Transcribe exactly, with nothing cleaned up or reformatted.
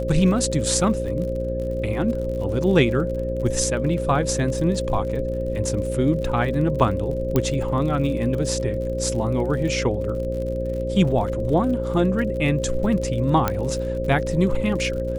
But he must do something, and, a little later, with seventy-five cents in his pocket and some food tied in a bundle, which he hung on the end of a stick slung over his shoulder, he walked one hundred twenty miles back to New Hampshire